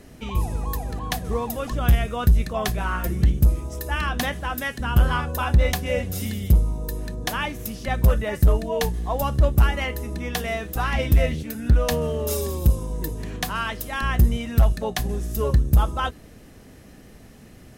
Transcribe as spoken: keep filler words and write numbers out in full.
promotion yẹn gan ti kan gàrí star mẹ́ta mẹ́ta lápá méjèèjì láìsí iṣẹ́ kò dẹ̀ sówó ọwọ́ tó bá dẹ̀ ti dilẹ̀ báyìí lè ṣù lò àṣà ni lọ́pọ̀ kù so bàbá.